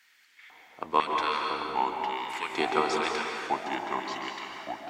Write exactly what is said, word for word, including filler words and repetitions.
About uh, about forty-eight hours later. forty-eight hours later.